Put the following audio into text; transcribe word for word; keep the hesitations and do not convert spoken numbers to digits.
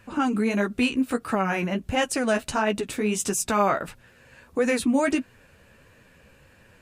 hungry and are beaten for crying, and pets are left tied to trees to starve. Where there's more to